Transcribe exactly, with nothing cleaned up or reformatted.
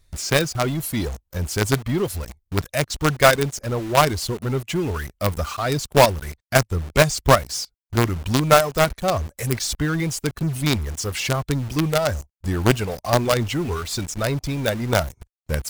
says how you feel and says it beautifully with expert guidance and a wide assortment of jewelry of the highest quality at the best price. Go to Blue Nile dot com and experience the convenience of shopping Blue Nile, the original online jeweler since nineteen ninety-nine. That's